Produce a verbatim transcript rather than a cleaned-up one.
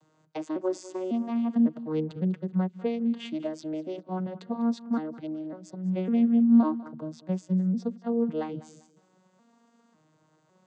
As I was saying, I have an appointment with my friend. She does really honor to ask my opinion on some very remarkable specimens of old lace.